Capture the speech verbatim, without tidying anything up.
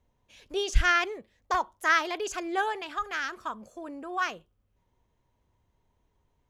ดิฉันตกใจและดิฉันลื่นในห้องน้ำของคุณด้วย